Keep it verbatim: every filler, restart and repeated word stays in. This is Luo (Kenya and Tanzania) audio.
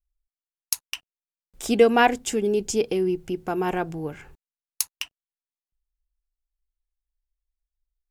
Kido mar chuny nitie e wi pipa marabuor.